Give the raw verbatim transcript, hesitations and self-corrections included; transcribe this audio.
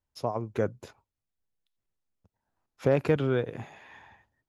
صعب بجد. فاكر